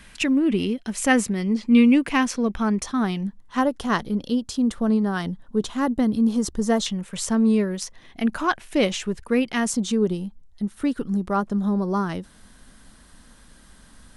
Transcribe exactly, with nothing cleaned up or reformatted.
Mister Moody of Sesmond, near Newcastle upon Tyne, had a cat in eighteen twenty-nine which had been in his possession for some years, and caught fish with great assiduity, and frequently brought them home alive.